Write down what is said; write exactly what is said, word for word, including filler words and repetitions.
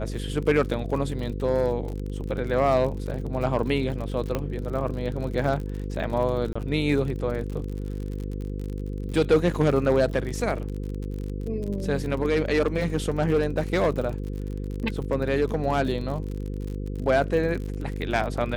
Si soy superior, tengo un conocimiento súper elevado, ¿sabes? Como las hormigas, nosotros viendo las hormigas como que ajá, sabemos los nidos y todo esto. Yo tengo que escoger dónde voy a aterrizar. Mm. O sea, sino porque hay, hay hormigas que son más violentas que otras. Supondría yo como alien, ¿no? Voy a tener las que, la, o sea,